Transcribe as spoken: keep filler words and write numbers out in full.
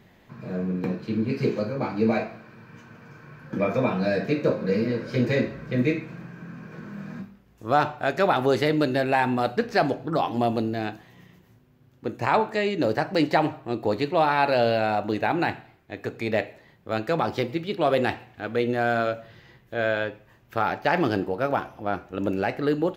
Mình xin giới thiệu với các bạn như vậy, và các bạn tiếp tục để xem thêm xem tiếp. Vâng, các bạn vừa xem mình làm tích ra một cái đoạn mà mình mình tháo cái nội thất bên trong của chiếc loa A R mười tám này, cực kỳ đẹp. Và các bạn xem tiếp chiếc loa bên này, bên uh, uh, phải trái màn hình của các bạn. Và là mình lấy cái lưới mút